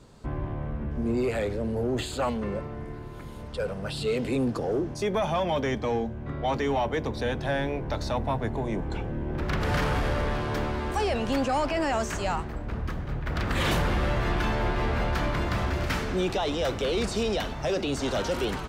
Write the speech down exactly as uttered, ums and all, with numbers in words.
你係咁好心嘅，就同我寫篇稿。支筆喺我哋度，我哋要話俾讀者聽，特首包庇高要求。輝爺唔見咗，我驚佢有事啊！依家已經有幾千人喺個電視台出邊